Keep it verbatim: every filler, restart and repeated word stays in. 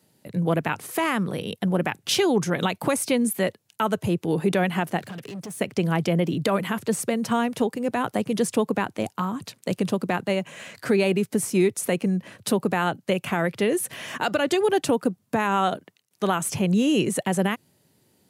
And what about family? And what about children? Like questions that other people who don't have that kind of intersecting identity don't have to spend time talking about. They can just talk about their art. They can talk about their creative pursuits. They can talk about their characters. Uh, but I do want to talk about the last ten years as an actor.